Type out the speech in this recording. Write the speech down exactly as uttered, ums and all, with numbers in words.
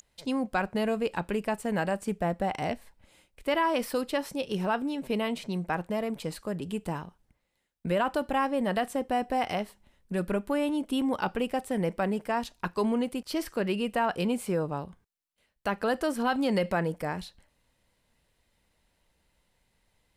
finančnímu partnerovi aplikace nadaci P P F, která je současně i hlavním finančním partnerem Česko Digital. Byla to právě nadace P P F, kdo propojení týmu aplikace Nepanikař a komunity Česko Digital inicioval. Tak letos hlavně Nepanikař